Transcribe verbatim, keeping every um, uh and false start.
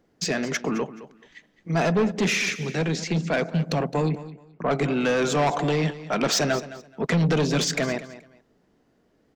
يعني مش كلهم. ما قابلتش مدرس ينفع يكون تربوي، راجل ذو عقلية لا في ثانوي وكان مدرس درس كمان.